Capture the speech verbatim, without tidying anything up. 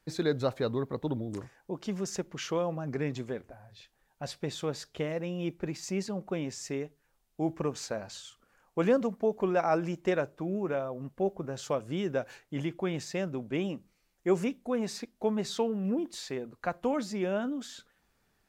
Isso ele é desafiador para todo mundo. O que você puxou é uma grande verdade. As pessoas querem e precisam conhecer o processo. Olhando um pouco a literatura, um pouco da sua vida e lhe conhecendo bem, eu vi que conheci, começou muito cedo, quatorze anos,